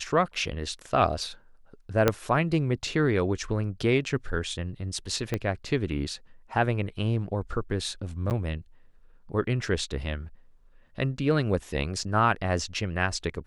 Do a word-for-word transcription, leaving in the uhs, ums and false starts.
instruction is thus that of finding material which will engage a person in specific activities, having an aim or purpose of moment or interest to him, and dealing with things not as gymnastic